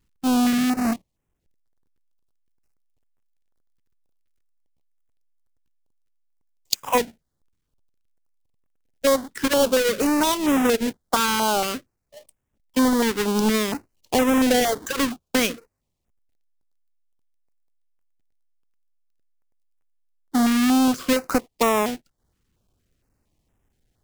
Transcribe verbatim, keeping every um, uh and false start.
어, 또 그래도 인간미는 있다. 이런 거군요. 어, 근데, 그리고, 네. 음, 그렇겠다.